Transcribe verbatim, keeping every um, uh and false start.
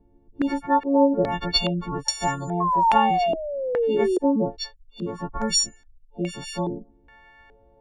He does not longer entertain to expand man's society. He is so much. He is a person. He is a soul.